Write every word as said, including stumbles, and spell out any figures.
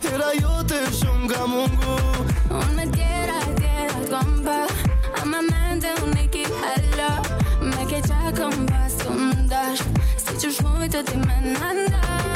tera yote shunga Mungu. Unatera tera kwamba amamente unikihela mekecha kamba sundash sichush muito de mananda.